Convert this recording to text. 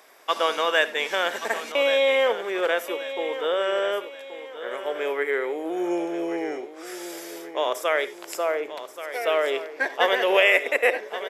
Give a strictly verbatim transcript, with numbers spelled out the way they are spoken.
I don't know that thing, huh? Damn, homie, that's what pulled up. And a homie over here, ooh. Oh, sorry, sorry, sorry, sorry. I'm in the way.